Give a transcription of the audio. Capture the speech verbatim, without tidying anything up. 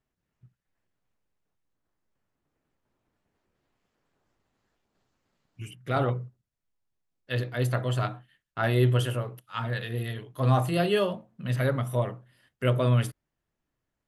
Pues claro, es, ahí está cosa. Ahí, pues eso, a- eh, cuando hacía yo, me salía mejor. Pero cuando me